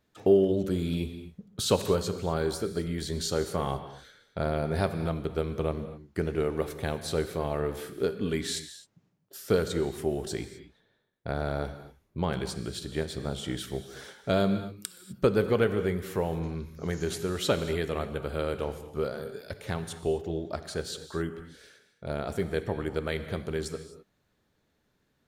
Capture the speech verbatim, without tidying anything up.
all the software suppliers that they're using so far. Uh, they haven't numbered them, but I'm going to do a rough count so far of at least thirty or forty. Uh, mine isn't listed yet, so that's useful. Um, but they've got everything from, I mean, there's, there are so many here that I've never heard of, but Accounts Portal, Access Group. Uh, I think they're probably the main companies that